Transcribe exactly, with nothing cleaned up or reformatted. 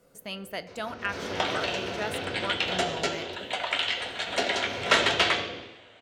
things that don't actually work, they just work in the moment.